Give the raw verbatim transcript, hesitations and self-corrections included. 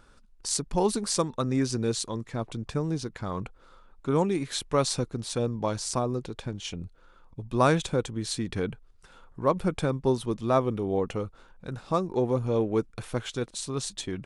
Supposing some uneasiness on Captain Tilney's account could only express her concern by silent attention, obliged her to be seated, rubbed her temples with lavender water, and hung over her with affectionate solicitude.